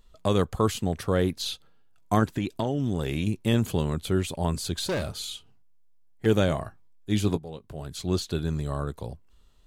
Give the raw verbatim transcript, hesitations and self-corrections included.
other personal traits aren't the only influencers on success. Here they are. These are the bullet points listed in the article.